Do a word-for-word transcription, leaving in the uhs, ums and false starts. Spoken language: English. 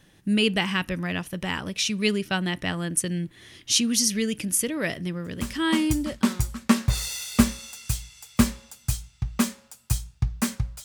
made that happen right off the bat. Like, she really found that balance, and she was just really considerate, and they were really kind. Um,